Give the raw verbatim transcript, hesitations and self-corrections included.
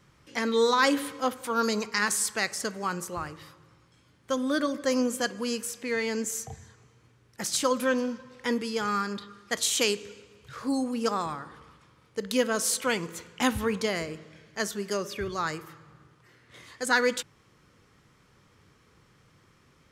and life-affirming aspects of one's life. The little things that we experience as children and beyond that shape who we are, that give us strength every day as we go through life. As I return